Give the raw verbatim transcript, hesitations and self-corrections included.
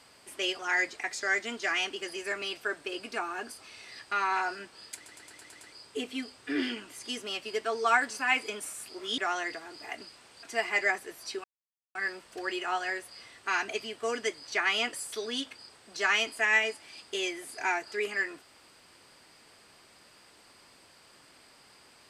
They large, extra large, and giant because these are made for big dogs. Um, if you, excuse me, if you get the large size in sleep, dollar dog bed. To the headrest, it's two hundred forty dollars. Um, if you go to the giant, sleek, giant size is uh, three hundred